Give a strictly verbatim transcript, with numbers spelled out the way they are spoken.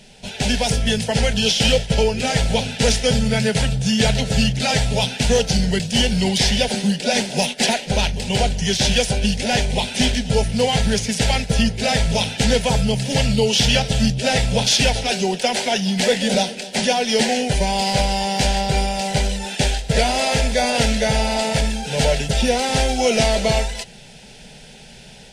Live a Spain from where they she up town like what? Western Union every day I do freak like what? Virgin where they know she a freak like what? Chat bad but nowadays she a speak like what? Teeth rough no aggress his fan teeth like what? Never have no phone no she a tweet like what? She a fly out and fly in regular. Girl you move on. Gone, gone, gone. Nobody can hold her back.